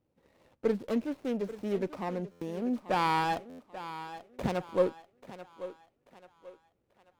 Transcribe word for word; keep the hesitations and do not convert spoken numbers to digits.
But it's interesting to see the common themes that kind of float, kind of float, kind of float, kind of